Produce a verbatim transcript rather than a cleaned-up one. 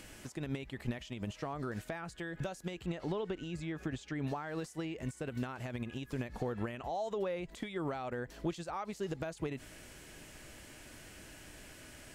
It's going to make your connection even stronger and faster, thus making it a little bit easier for you to stream wirelessly instead of not having an Ethernet cord ran all the way to your router, which is obviously the best way to